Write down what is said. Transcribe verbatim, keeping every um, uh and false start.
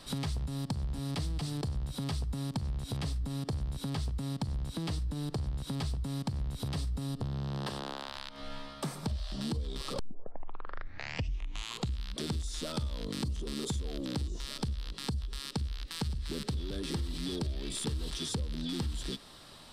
Yourself loose.